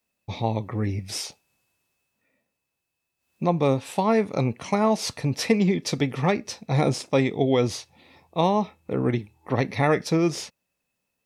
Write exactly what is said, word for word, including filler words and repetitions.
Hargreaves. Number five and Klaus continue to be great, as they always are. They're really great characters.